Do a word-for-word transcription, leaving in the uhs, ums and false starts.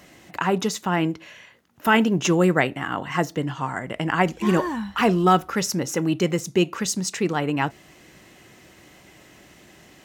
I just find finding joy right now has been hard. And I, yeah. you know, I love Christmas, and we did this big Christmas tree lighting out.